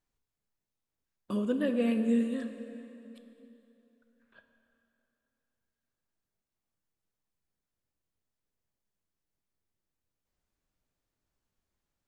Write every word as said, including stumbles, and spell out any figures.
Ồ, tính ra gan ghê á.